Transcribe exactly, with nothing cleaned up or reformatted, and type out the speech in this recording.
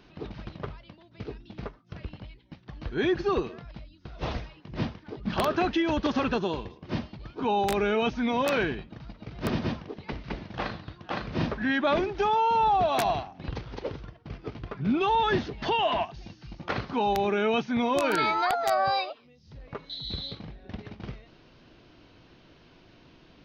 行くぞ。叩き落とされたぞ。これはすごい。リバウンド。ナイスパス。これはすごい。ごめんなさい。